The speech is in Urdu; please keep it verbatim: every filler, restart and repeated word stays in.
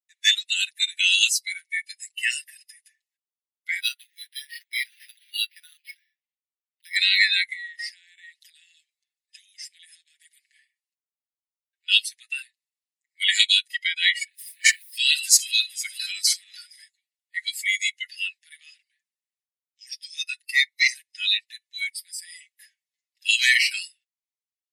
دل اتار کر گاس پہ رکھ دیتے تھے. کیا کرتے تھے؟ پیدا تو ہوئے تھے شبیر احمد خدا کے نام پہ, لیکن آگے جا کے شاعر انقلاب جوش ملیح آبادی بن گئے. نام سے پتا ہے ملیح آباد کی پیدائش پانچ دسمبر اٹھارہ سو اٹھانوے کو ایک افریدی پٹھان پریوار میں اردو ادب کے بے حد ٹیلنٹڈ پوئٹس میں سے ایک تابع شاہ